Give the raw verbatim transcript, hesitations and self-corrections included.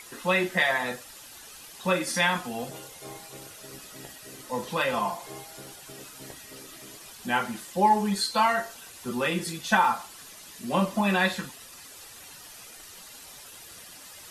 play pad, play sample, or play all. Now before we start the lazy chop, one point I should